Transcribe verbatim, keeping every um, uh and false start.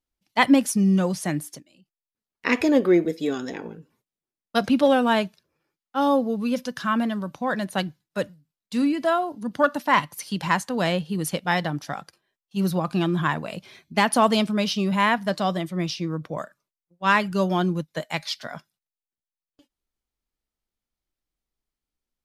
That makes no sense to me. I can agree with you on that one. But people are like, oh, well, we have to comment and report. And it's like, but do you though? Report the facts. He passed away. He was hit by a dump truck. He was walking on the highway. That's all the information you have. That's all the information you report. Why go on with the extra?